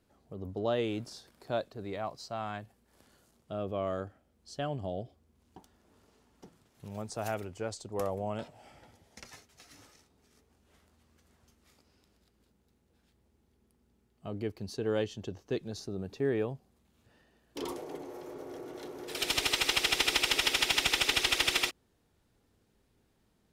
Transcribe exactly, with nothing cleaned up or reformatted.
where the blades cut to the outside of our sound hole. And once I have it adjusted where I want it, I'll give consideration to the thickness of the material.